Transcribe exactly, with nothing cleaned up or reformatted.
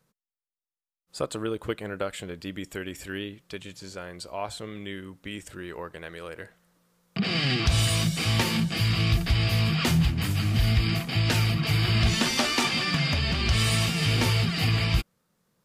So that's a really quick introduction to D B thirty-three, DigiDesign's awesome new B three organ emulator.